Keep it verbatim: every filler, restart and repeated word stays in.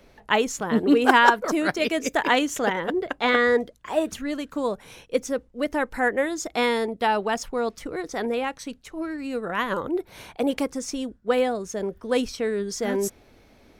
Iceland. We have two right. tickets to Iceland, and it's really cool. It's a, with our partners and uh, Westworld Tours, and they actually tour you around, and you get to see whales and glaciers and... That's-